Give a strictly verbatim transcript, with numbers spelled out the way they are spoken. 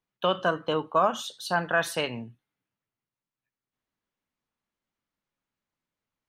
Tot el teu cos se'n ressent.